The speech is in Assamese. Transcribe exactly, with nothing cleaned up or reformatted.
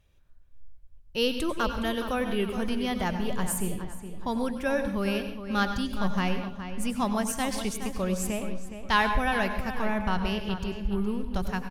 এইটো আপোনালোকৰ দীৰ্ঘদিনীয়া দাবী আছিল, সমুদ্ৰৰ ঢৌৱে মাটি খহাই যি সমস্যাৰ সৃষ্টি কৰিছে তাৰ পৰা ৰক্ষা কৰাৰ বাবে এটি পুৰু তথা